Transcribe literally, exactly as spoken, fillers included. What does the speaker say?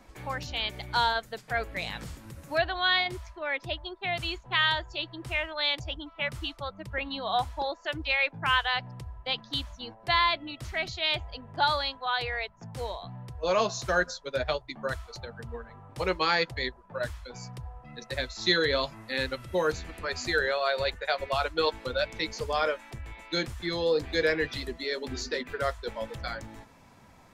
portion of the program. We're the ones who are taking care of these cows, taking care of the land, taking care of people to bring you a wholesome dairy product that keeps you fed, nutritious, and going while you're at school. Well, it all starts with a healthy breakfast every morning. One of my favorite breakfasts is to have cereal, and of course with my cereal I like to have a lot of milk with it. It takes a lot of good fuel and good energy to be able to stay productive all the time.